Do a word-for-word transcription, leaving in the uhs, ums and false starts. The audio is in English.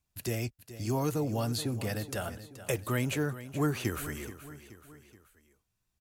Day, you're the ones who get it done. At Grainger, we're here for you.